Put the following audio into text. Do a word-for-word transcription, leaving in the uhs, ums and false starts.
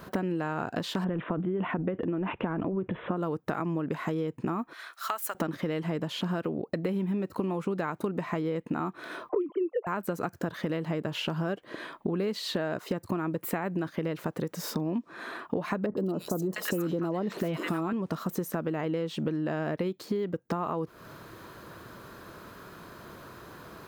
للشهر الفضيل حبيت إنه نحكي عن قوة الصلاة والتأمل بحياتنا، خاصة خلال هيدا الشهر، وقديه هي مهمة تكون موجودة على طول بحياتنا، ويمكن تتعزز أكتر خلال هيدا الشهر، وليش فيها تكون عم بتساعدنا خلال فترة الصوم. وحبيت إنه استضيف السيدة نوال فليحان، متخصصة بالعلاج بالريكي بالطاقة